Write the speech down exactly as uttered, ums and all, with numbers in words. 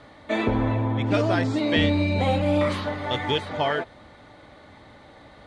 Because I spent a good part